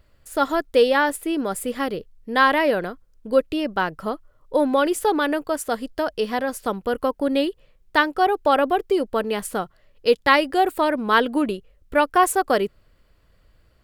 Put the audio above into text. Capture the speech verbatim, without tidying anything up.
ଶହ ତେୟାଅଶୀ ମସିହାରେ ନାରାୟଣ ଗୋଟିଏ ବାଘ ଓ ମଣିଷମାନଙ୍କ ସହିତ ଏହାର ସମ୍ପର୍କକୁ ନେଇ ତାଙ୍କର ପରବର୍ତ୍ତୀ ଉପନ୍ୟାସ 'ଏ ଟାଇଗର୍ ଫର୍ ମାଲଗୁଡି' ପ୍ରକାଶ କରି ।